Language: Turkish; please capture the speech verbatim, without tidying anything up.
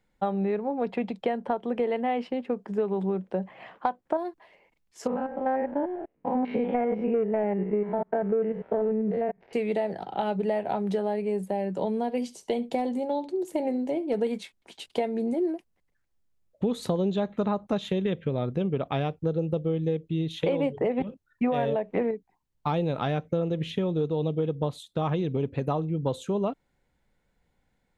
anlıyorum ama çocukken tatlı gelen her şey çok güzel olurdu. Hatta sokaklarda o şekerci gezerdi. Hatta böyle salıncak çeviren abiler, amcalar gezerdi. Onlara hiç denk geldiğin oldu mu senin de? Ya da hiç küçükken bindin mi? Bu salıncakları hatta şeyle yapıyorlar değil mi? Böyle ayaklarında böyle bir şey Evet, evet. oluyordu. Ee, Yuvarlak, evet. aynen ayaklarında bir şey oluyordu. Ona böyle bas daha hayır böyle pedal gibi basıyorlar.